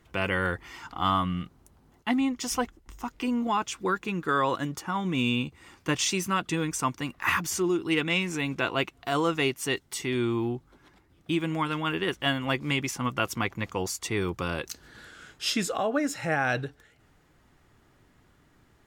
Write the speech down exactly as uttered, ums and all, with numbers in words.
better. Um, I mean, just like fucking watch Working Girl and tell me that she's not doing something absolutely amazing that like elevates it to even more than what it is. And like maybe some of that's Mike Nichols too, but she's always had